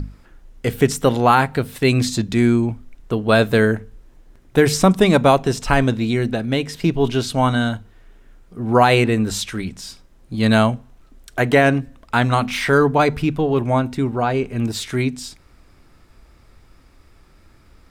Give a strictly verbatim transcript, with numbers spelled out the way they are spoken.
If it's the lack of things to do, the weather, there's something about this time of the year that makes people just want to riot in the streets, you know? Again, I'm not sure why people would want to riot in the streets.